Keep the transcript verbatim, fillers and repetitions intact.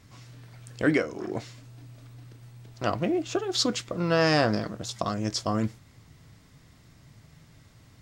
Here we go. Now, maybe should I have switched? Nah, nah, it's fine. It's fine.